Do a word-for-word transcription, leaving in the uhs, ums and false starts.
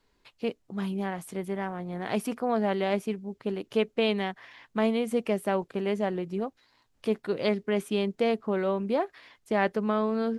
Que, imagina a las tres de la mañana. Ahí sí como salió a decir Bukele, qué pena. Imagínense que hasta Bukele salió y dijo que co- el presidente de Colombia se ha tomado unos